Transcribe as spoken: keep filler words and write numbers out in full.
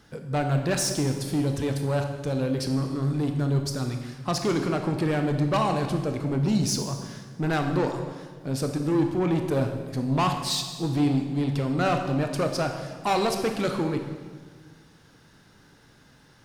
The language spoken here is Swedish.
Bernardeschi ett fyra tre två ett eller liksom någon liknande uppställning. Han skulle kunna konkurrera med Dybala, jag tror inte att det kommer bli så, men ändå. Så att det beror ju på lite liksom, match och vil, vilka de möter. Men jag tror att så här, alla spekulationer